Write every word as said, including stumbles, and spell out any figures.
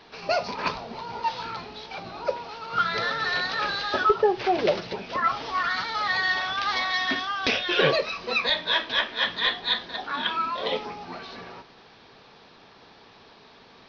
It's okay, Lacey.